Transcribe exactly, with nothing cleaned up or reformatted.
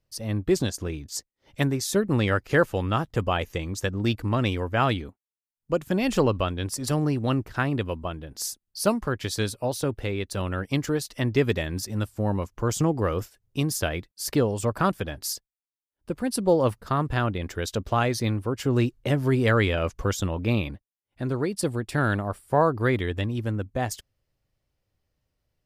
and business leads, and they certainly are careful not to buy things that leak money or value. But financial abundance is only one kind of abundance. Some purchases also pay its owner interest and dividends in the form of personal growth, insight, skills, or confidence. The principle of compound interest applies in virtually every area of personal gain, and the rates of return are far greater than even the best